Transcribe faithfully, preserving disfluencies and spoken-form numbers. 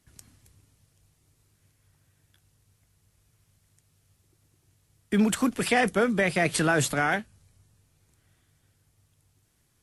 U moet goed begrijpen, Bergrijkse luisteraar,